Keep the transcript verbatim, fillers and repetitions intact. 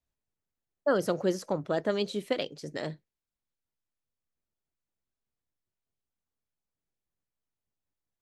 Não, e são coisas completamente diferentes, né?